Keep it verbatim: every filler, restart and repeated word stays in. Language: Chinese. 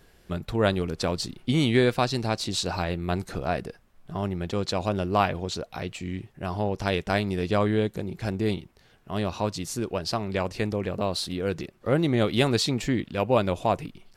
我们突然有了交集，隐隐约约发现他其实还蛮可爱的，然后你们就交换了 Line 或是 I G， 然后他也答应你的邀约跟你看电影，然后有好几次晚上聊天都聊到十一二点，而你们有一样的兴趣，聊不完的话题，